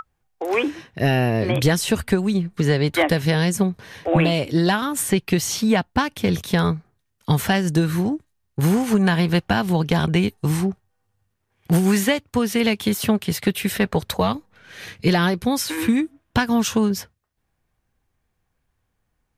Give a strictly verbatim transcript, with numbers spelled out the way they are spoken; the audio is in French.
Oui. Euh, mais... Bien sûr que oui, vous avez tout bien à fait raison. Oui. Mais là, c'est que s'il n'y a pas quelqu'un en face de vous, vous, vous n'arrivez pas à vous regarder vous. Vous vous êtes posé la question, qu'est-ce que tu fais pour toi ? Et la réponse fut, pas grand-chose.